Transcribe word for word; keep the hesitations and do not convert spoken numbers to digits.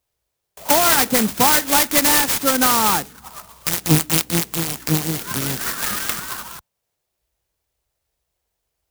Or I can fart like an astronaut.